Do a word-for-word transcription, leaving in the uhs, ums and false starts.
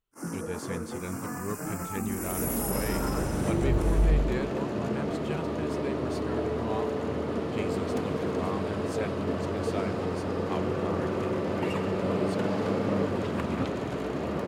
After this incident, the group continued on its way. But before they did, or perhaps just as they were starting off, Jesus looked around and said to his disciples, "How far